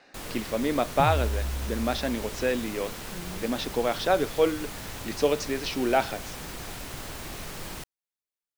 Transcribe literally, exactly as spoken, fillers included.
כי לפעמים הפער הזה בין מה שאני רוצה להיות ומה שקורה עכשיו יכול ליצור אצלי איזשהו לחץ.